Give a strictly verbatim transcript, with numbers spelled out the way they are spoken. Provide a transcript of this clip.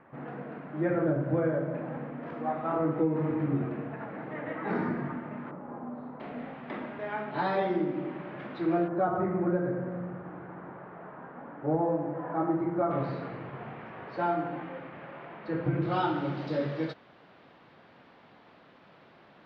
yéen a leen booy waa xaaral ko ay cuma kapi mulai oh kami tinggal sang cepetran menjadi